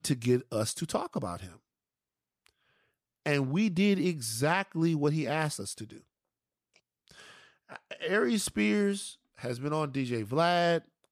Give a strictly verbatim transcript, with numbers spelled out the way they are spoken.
to get us to talk about him. And we did exactly what he asked us to do. Aries Spears has been on D J Vlad.